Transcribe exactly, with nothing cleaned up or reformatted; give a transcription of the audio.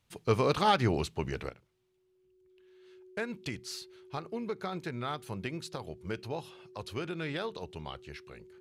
over het radio ausprobiert wird. Entits han Unbekannte naht von Dings darauf Mittwoch, als würde ne Geldautomat gesprengt.